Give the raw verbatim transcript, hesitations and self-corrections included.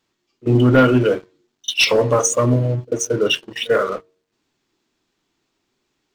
این دو دقیقه شما بستم و به صداش گوش کردم.